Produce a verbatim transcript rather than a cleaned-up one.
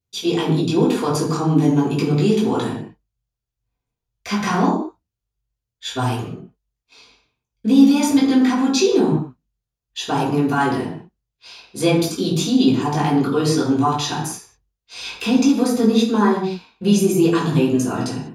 wie ein Idiot vorzukommen, wenn man ignoriert wurde. Kakao? Schweigen. Wie wär's mit einem Cappuccino? Schweigen im Walde. Selbst E T hatte einen größeren Wortschatz. Katie wusste nicht mal, wie sie sie anreden sollte.